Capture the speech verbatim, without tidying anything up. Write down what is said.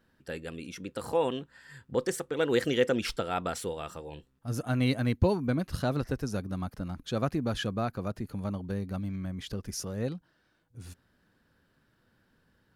אתה גם איש ביטחון, בוא תספר לנו איך נראית המשטרה בעשור האחרון. אז אני, אני פה באמת חייב לתת איזו הקדמה קטנה. כשעבדתי בשב"כ, עבדתי כמובן הרבה גם עם משטרת ישראל, ו...